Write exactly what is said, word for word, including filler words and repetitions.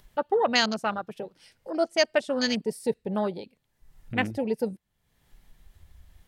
på med en och samma person. Och låt säga att personen inte är supernojig. Mm. Mest troligt så